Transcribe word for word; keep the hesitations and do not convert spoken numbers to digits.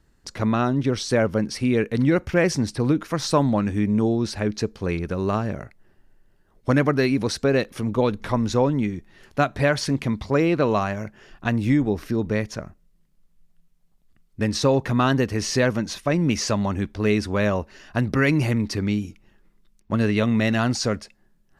Command your servants here in your presence to look for someone who knows how to play the lyre. Whenever the evil spirit from God comes on you, that person can play the lyre and you will feel better." Then Saul commanded his servants, "Find me someone who plays well and bring him to me." One of the young men answered,